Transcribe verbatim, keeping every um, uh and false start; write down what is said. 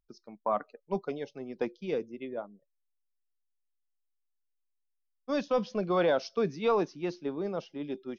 в Исском парке. Ну, конечно, не такие, а деревянные. Ну и, собственно говоря, что делать, если вы нашли летучий